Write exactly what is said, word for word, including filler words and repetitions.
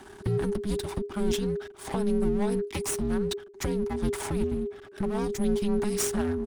and the beautiful Persian, finding the wine excellent, drank of it freely, and while drinking they sang.